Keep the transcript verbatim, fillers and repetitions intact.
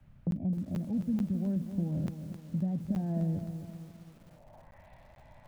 and, and open doors for that. Uh,